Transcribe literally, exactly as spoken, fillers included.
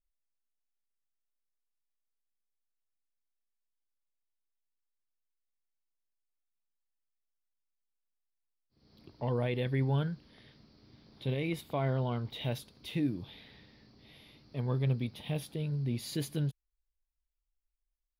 Alright everyone, today's fire alarm test two, and we're going to be testing the systems